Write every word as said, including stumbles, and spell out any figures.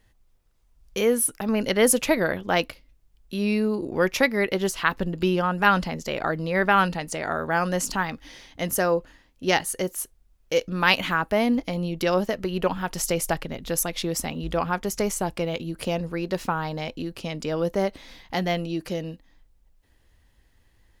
is, I mean, it is a trigger. Like, you were triggered. It just happened to be on Valentine's Day or near Valentine's Day or around this time. And so, yes, it's, it might happen and you deal with it, but you don't have to stay stuck in it. Just like she was saying, you don't have to stay stuck in it. You can redefine it. You can deal with it. And then you can